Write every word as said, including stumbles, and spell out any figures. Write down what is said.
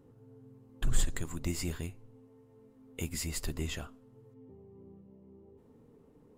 Tout ce que vous désirez existe déjà.